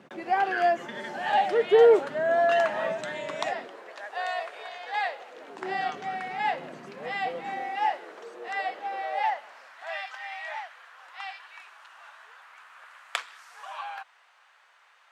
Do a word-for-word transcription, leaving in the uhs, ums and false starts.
Get out of this. three two.